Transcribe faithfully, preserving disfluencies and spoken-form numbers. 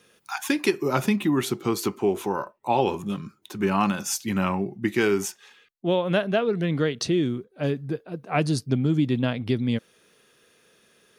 I think it, I think you were supposed to pull for all of them, to be honest, you know, because. Well, and that, that would have been great too. I, I just, the movie did not give me a